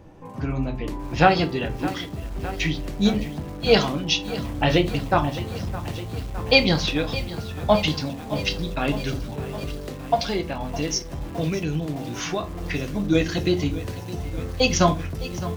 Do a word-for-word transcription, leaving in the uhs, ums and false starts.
que l'on appelle variable de la boucle, puis in et range avec des parenthèses. Et bien sûr, en Python, on finit par les deux points. Entre les parenthèses, on met le nombre de fois que la boucle doit être répétée. Exemple, exemple,